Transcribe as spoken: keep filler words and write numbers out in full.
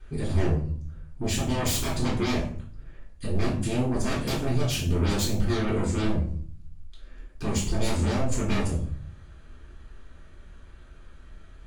at home, we should be respectable Britain, and make view without apprehension the rising period of Rome. There is plenty of room for nothing.